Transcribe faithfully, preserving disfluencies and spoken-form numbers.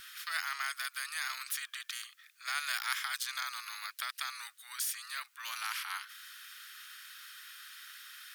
ƒe amadede nye aŋutiɖiɖi la le axadzi na nɔnɔmetata nogo si nye blɔ la xa.